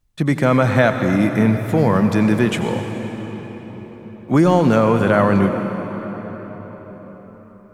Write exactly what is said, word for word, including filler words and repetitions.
to become a happy, informed individual. We all know that our nu-